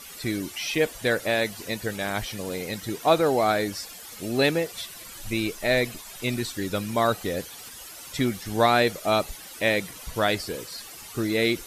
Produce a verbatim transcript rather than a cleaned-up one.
to ship their eggs internationally and to otherwise limit the egg industry, the market, to drive up egg prices, create